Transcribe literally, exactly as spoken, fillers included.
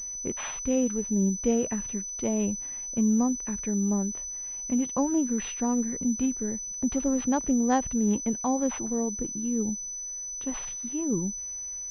It stayed with me day after day, and month after month, and it only grew stronger and deeper until there was nothing left me in all this world but you. Just you.